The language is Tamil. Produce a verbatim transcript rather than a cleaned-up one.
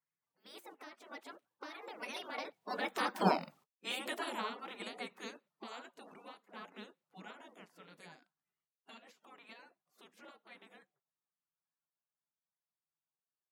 வீசும் காற்று மற்றும் பரந்த வெள்ளை மணல் உங்களை தாக்கும். இங்குதான் ராமர் இலங்கைக்கு பாலத்தை உருவாக்கினார்னு புராணங்கள் சொல்லுது. தனுஷ்கோடியில் சுற்றுலா பயணிகள்